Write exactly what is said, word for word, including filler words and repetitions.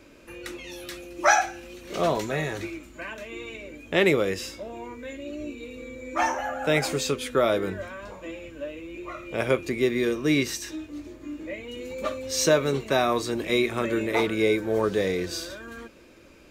Oh, man. Anyways, thanks for subscribing. I hope to give you at least seven thousand eight hundred eighty-eight more days.